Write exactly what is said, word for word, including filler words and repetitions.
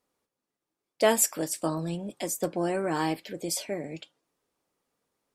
Dusk was falling as the boy arrived with his herd.